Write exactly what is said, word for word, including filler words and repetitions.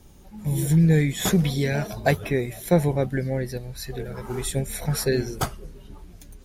Vouneuil-sous-Biard accueille favorablement les avancées de la Révolution française.